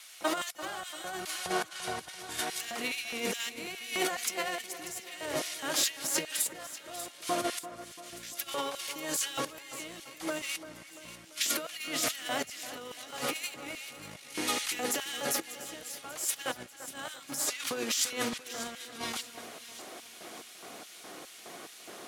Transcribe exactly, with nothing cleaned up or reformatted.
Всевышним.